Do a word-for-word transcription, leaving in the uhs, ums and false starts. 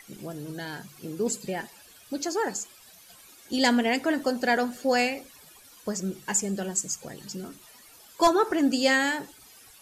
o en una industria muchas horas. Y la manera en que lo encontraron fue pues haciendo las escuelas, ¿no? ¿Cómo aprendía